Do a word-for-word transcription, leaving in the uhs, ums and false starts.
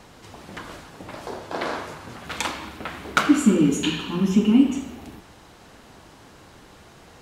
This is Equality Gate.